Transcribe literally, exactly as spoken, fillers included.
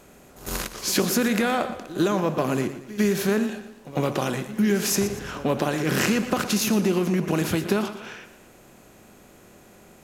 Sur ce les gars, là on va parler P F L, on va parler U F C, on va parler répartition des revenus pour les fighters.